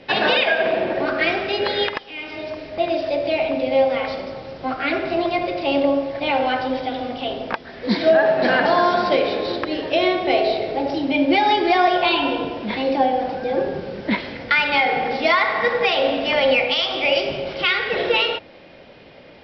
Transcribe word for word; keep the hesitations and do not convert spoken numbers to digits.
I do. While I'm standing in the ashes, they just sit there and do their lashes. While I'm sitting at the table, they are watching stuff on the cable. Oh, so she's sweet and patient. But she's been really, really angry. Can you tell you what to do? I know just the thing to do when you're angry. Count to ten.